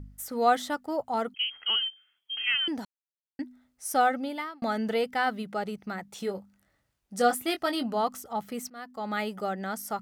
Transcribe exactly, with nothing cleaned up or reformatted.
वर्षको अर्को शर्मिला मन्द्रेका विपरीतमा थियो, जसले पनि बक्स अफिसमा कमाइ गर्न सकेन।